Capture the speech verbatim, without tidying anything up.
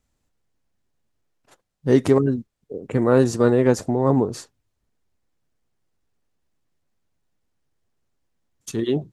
Hey, ¿qué más? ¿Qué más, Vanegas? ¿Cómo vamos? Sí.